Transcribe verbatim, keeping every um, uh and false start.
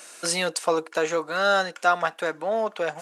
Tu falou que tá jogando e tal, mas tu é bom ou tu é ruim?